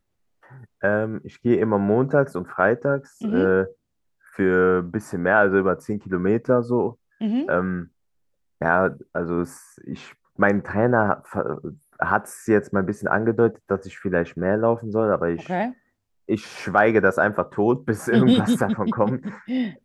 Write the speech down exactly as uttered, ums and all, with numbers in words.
Ähm, ich gehe immer montags und freitags Mhm. äh, für ein bisschen mehr, also über zehn Kilometer so. Mhm. Ähm, ja, also es, ich, mein Trainer hat es jetzt mal ein bisschen angedeutet, dass ich vielleicht mehr laufen soll, aber ich, Okay. ich schweige das einfach tot, bis irgendwas davon kommt.